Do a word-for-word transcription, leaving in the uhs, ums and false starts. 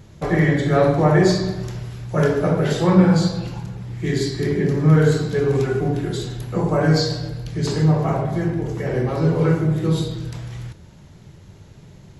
En Ciudad Juárez, cuarenta personas este, en uno de, de los refugios. Ciudad Juárez es tema aparte porque además de los refugios